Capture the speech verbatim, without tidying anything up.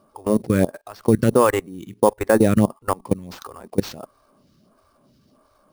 comunque ascoltatori di hip hop italiano non conoscono, e questa